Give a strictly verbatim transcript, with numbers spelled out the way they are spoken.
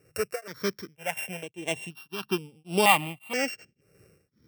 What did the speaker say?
total en fait de l'art cinématographique. C'est-à-dire que moi, à mon sens,